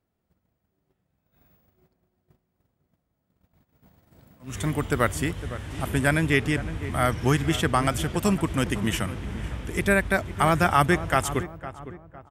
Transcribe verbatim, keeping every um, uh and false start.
অনুষ্ঠান করতে পারছি। আপনি জানেন যে এটি বহির্বিশ্বে বাংলাদেশের প্রথম কূটনৈতিক মিশন। তো এটার একটা আলাদা আবেগ কাজ করে।